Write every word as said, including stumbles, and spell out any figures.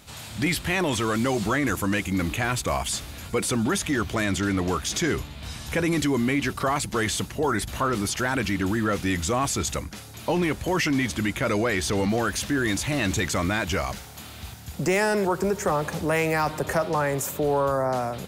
These panels are a no-brainer for making them cast-offs, but some riskier plans are in the works too. Cutting into a major cross-brace support is part of the strategy to reroute the exhaust system. Only a portion needs to be cut away, so a more experienced hand takes on that job. Dan worked in the trunk, laying out the cut lines for uh,